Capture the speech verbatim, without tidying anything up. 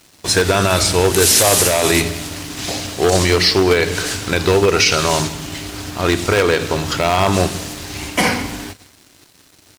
se danas ovdje sabrali u ovom još uvijek nedovršenom, ali prelepom hramu,